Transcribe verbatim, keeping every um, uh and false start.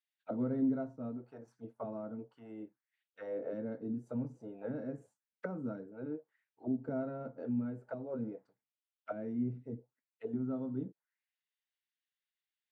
Agora é engraçado que eles me falaram que é, era, eles são assim, né? É casais, né? O cara é mais calorento. Aí ele usava bem.